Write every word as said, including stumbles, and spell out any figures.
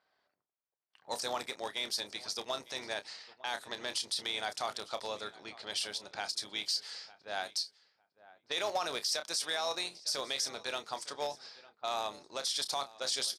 or if they want to get more games in, because the one thing that Ackerman mentioned to me, and I've talked to a couple other league commissioners in the past two weeks, that they don't want to accept this reality, so it makes them a bit uncomfortable. Um, let's just talk, let's just